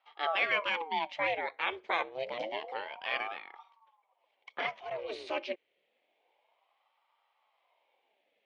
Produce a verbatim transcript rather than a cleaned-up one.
And now I'm about to be a traitor, I'm probably gonna make her an editor. I thought it was such a